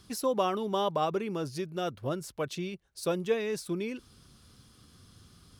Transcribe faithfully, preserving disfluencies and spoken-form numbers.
ઓગણીસસો બાણુંમાં બાબરી મસ્જિદના ધ્વંસ પછી સંજયે સુનીલ